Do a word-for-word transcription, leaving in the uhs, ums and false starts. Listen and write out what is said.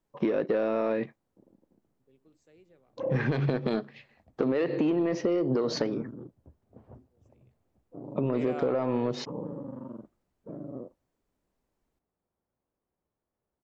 किया जाए। बिल्कुल सही जवाब। तो मेरे तीन में से दो सही है। अब मुझे थोड़ा मुश्किल